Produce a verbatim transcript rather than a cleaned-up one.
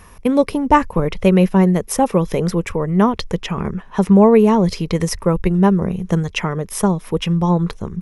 In looking backward, they may find that several things which were not the charm have more reality to this groping memory than the charm itself which embalmed them.